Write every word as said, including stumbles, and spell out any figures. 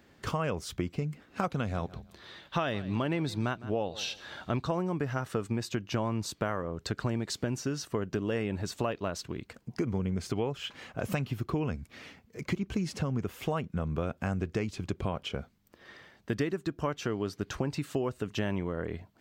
Kyle speaking. How can I help? Hi, my name is Matt Walsh. I'm calling on behalf of Mister John Sparrow to claim expenses for a delay in his flight last week. Good morning, Mister Walsh. Uh, thank you for calling. Could you please tell me the flight number and the date of departure? The date of departure was the twenty-fourth of January.